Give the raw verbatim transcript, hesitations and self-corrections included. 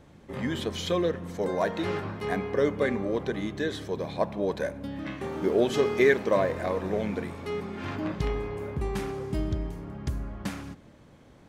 Use of solar for lighting and propane water heaters for the hot water. We also air dry our laundry.